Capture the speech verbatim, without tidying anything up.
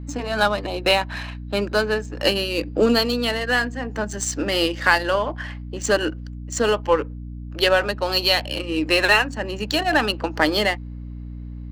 Sería una buena idea. Entonces, eh, una niña de danza, entonces me jaló y sol solo por llevarme con ella, eh, de danza, ni siquiera era mi compañera.